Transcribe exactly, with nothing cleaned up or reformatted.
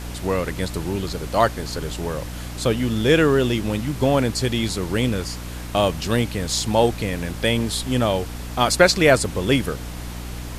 this world, against the rulers of the darkness of this world. So you literally, when you going into these arenas of drinking, smoking, and things, you know, uh, especially as a believer,